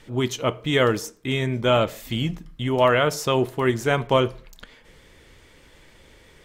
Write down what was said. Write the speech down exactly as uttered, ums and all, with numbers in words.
which appears in the feed U R L. So for example,